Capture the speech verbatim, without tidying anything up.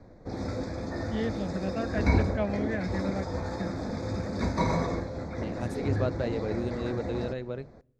ये सोच रहा था टेंशन कम हो गया हंसी मजाक। हंसी किस बात पे आई है भाई, तुझे मुझे बताइए जरा एक बार।